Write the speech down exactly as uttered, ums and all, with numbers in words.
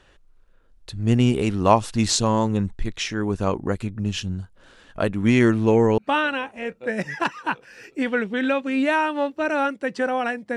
To many a lofty song and picture without recognition, I'd rear laurel. Pana, este, y por fin lo pillamos, pero antes choraba la gente.